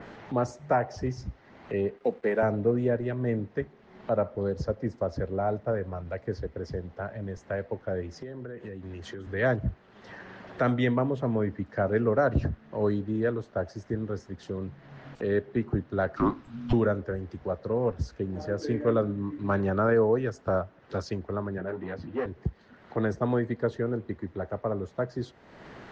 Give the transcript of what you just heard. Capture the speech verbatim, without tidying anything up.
más taxis eh, operando diariamente para poder satisfacer la alta demanda que se presenta en esta época de diciembre y a inicios de año. También vamos a modificar el horario. Hoy día los taxis tienen restricción eh, pico y placa durante veinticuatro horas, que inicia a las cinco de la mañana de hoy hasta las cinco de la mañana del día siguiente. Con esta modificación, el pico y placa para los taxis